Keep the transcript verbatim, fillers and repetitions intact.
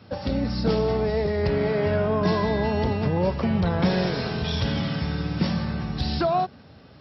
assim sou eu, pouco mais. Sou